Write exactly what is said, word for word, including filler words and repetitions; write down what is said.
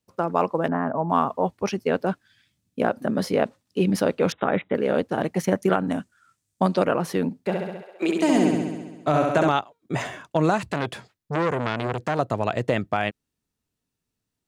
Valko-Venäjän omaa oppositiota ja tämmöisiä ihmisoikeustaistelijoita, eli siellä tilanne on todella synkkä. Miten äh, tämä on lähtenyt vyörymään juuri tällä tavalla eteenpäin?